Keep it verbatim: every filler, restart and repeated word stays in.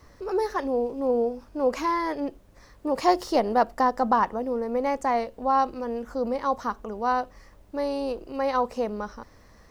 ไม่ไม่ค่ะหนูหนูหนูแค่หนูแค่เขียนแบบกากบาทว่าหนูเลยไม่แน่ใจว่ามันคือไม่เอาผักหรือว่าไม่ไม่เอาเค็มอะค่ะ